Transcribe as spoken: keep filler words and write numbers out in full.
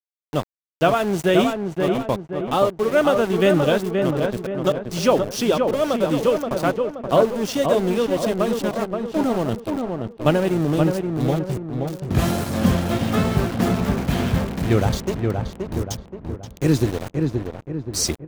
No, abans d'ahir, el programa de divendres, no, dijous, sí, el programa de dijous passat, el Roger i el Miguel Bosé van xerrar una bona estona. Van haver-hi moments molt, molt... Lloraste, lloraste, lloraste, lloraste. Eres de llorar, eres de llorar, eres de llorar. Sí.